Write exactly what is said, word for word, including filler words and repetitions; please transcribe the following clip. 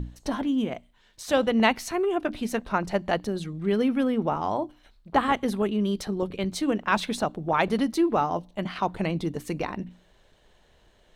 study it. So the next time you have a piece of content that does really, really well, that is what you need to look into and ask yourself, why did it do well? And how can I do this again?